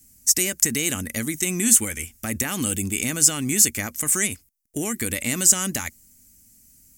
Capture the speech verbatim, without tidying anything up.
Stay up to date on everything newsworthy by downloading the Amazon Music app for free or go to amazon dot com.